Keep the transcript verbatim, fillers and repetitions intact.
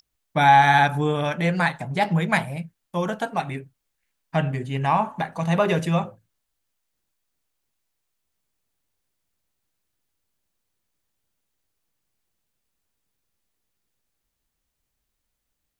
và vừa đem lại cảm giác mới mẻ. Tôi rất thích loại biểu hình biểu diễn đó, bạn có thấy bao giờ chưa?